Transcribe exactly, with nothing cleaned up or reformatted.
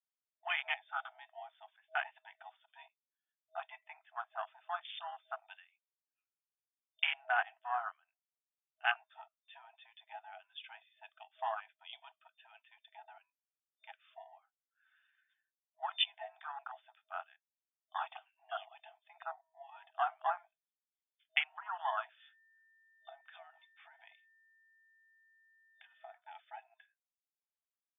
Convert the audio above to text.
Waiting outside a midwife's office, that is a bit gossipy. I did think to myself, if I saw somebody in that environment and put two and two together, and as Tracy said, got five, but you would put two and two together and get four, would you then go and gossip about it? I don't know. I don't think I would. I'm, I'm, in real life, I'm currently privy to the fact that a friend